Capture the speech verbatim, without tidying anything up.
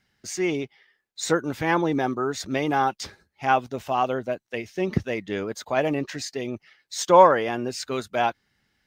see, certain family members may not have the father that they think they do. It's quite an interesting story, and this goes back